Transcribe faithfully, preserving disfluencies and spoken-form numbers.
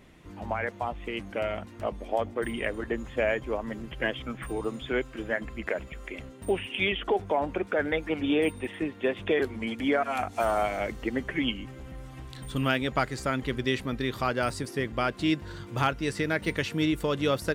हमारे पास एक बहुत बड़ी एविडेंस है जो हम इंटरनेशनल फोरम से प्रेजेंट भी कर चुके हैं। उस चीज को काउंटर करने के लिए this is just a media गिमिक्री। सुनवाएंगे Pakistan के विदेश मंत्री ख्वाजा आसिफ से एक बातचीत। भारतीय सेना के कश्मीरी फौजी अफसर